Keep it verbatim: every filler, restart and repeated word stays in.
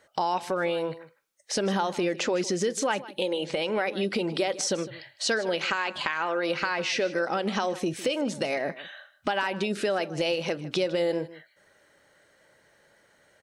offering some healthier choices. It's like anything, right? You can get some certainly high calorie, high sugar, unhealthy things there, but I do feel like they have given